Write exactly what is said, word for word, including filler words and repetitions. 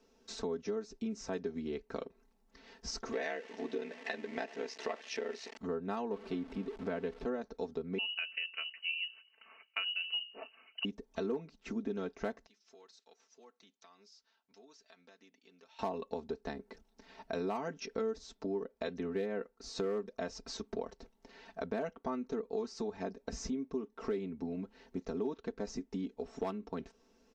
soldiers inside the vehicle. Square wooden and metal structures were now located where the turret of the main with a longitudinal tractive force of forty tons was embedded in the hull of the tank. A large earth spur at the rear served as support. A Berg Panther also had a simple crane boom with a load capacity of one point